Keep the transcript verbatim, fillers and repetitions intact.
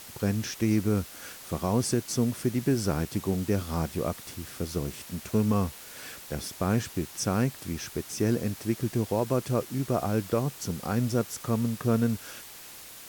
Brennstäbe, Voraussetzung für die Beseitigung der radioaktiv verseuchten Trümmer. Das Beispiel zeigt, wie speziell entwickelte Roboter überall dort zum Einsatz kommen können,